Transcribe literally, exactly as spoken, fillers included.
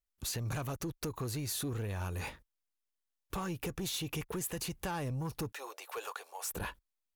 Sembrava tutto così surreale. Poi capisci che questa città è molto più di quello che mostra.